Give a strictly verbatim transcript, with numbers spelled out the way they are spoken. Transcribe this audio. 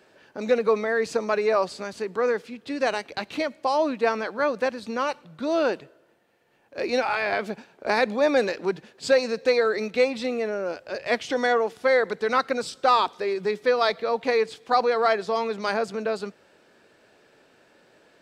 I'm going to go marry somebody else. And I say, brother, if you do that, I, I can't follow you down that road. That is not good. Uh, you know, I, I've I had women that would say that they are engaging in an extramarital affair, but they're not going to stop. They, they feel like, okay, it's probably all right as long as my husband doesn't.